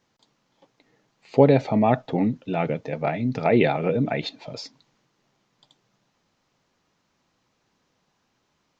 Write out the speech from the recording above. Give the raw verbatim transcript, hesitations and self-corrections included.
Vor der Vermarktung lagert der Wein drei Jahre im Eichenfass.